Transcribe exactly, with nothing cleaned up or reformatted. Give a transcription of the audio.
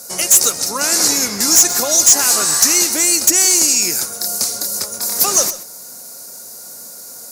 It's the brand new Musical Tavern D V D! Full of